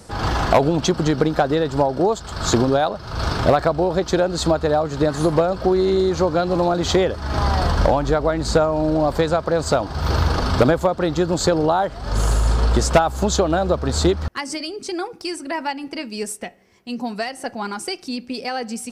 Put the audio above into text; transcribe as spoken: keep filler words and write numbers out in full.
algum tipo de brincadeira de mau gosto, segundo ela, ela acabou retirando esse material de dentro do banco e jogando numa lixeira, onde a guarnição fez a apreensão. Também foi apreendido um celular que está funcionando a princípio. A gerente não quis gravar a entrevista. Em conversa com a nossa equipe, ela disse